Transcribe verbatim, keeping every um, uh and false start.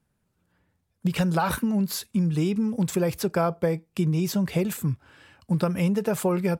Wie kann Lachen uns im Leben und vielleicht sogar bei Genesung helfen? Und am Ende der Folge hat